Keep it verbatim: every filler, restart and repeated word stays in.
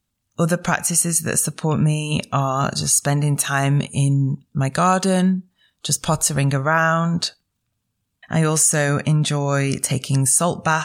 Other practices that support me are just spending time in my garden, just pottering around. I also enjoy taking salt baths